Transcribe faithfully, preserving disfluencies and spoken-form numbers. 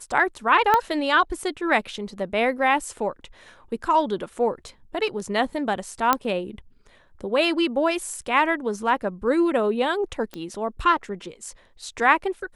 starts right off in the opposite direction to the Beargrass Fort. We called it a fort, but it was nothing but a stockade. The way we boys scattered was like a brood o' young turkeys or partridges, striking for